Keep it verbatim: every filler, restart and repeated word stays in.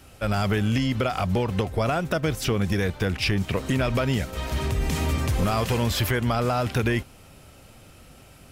La nave Libra, a bordo quaranta persone dirette al centro in Albania. Un'auto non si ferma all'alta dei